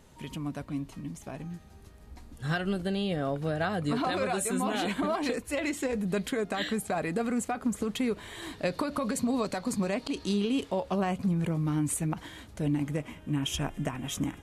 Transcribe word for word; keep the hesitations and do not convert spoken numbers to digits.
pričamo o tako intimnim stvarima. Naravno da nije, ovo je radio, ovo treba radio, da se zna. Može, može, cijeli svet da čuje takve stvari. Dobro, u svakom slučaju, ko je koga smo uveo, tako smo rekli, ili o letnjim romansama. To je negde naša današnja